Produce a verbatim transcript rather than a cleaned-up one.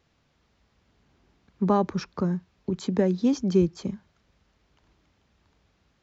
бабушка у тебя есть дети